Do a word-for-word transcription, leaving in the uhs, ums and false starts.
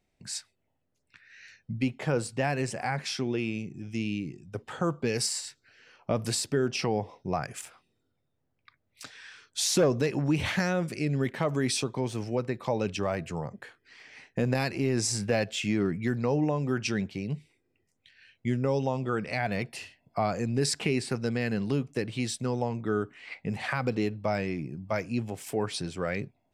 because that is actually the, the purpose of the spiritual life. So they, we have in recovery circles of what they call a dry drunk. And that is that you're, you're no longer drinking. You're no longer an addict. Uh, in this case of the man in Luke, that he's no longer inhabited by, by evil forces, right?